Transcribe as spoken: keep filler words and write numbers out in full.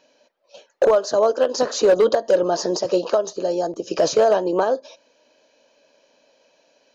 Qualsevol transacció duta a terme sense que hi consti la identificació de l'animal